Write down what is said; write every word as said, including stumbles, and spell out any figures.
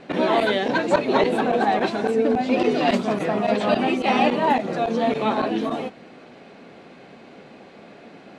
Oh, yeah.